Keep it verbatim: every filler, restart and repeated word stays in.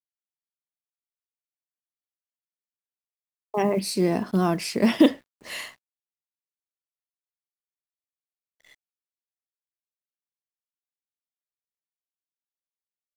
但是很好吃。